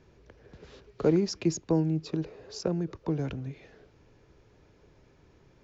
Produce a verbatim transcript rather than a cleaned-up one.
корейский исполнитель самый популярный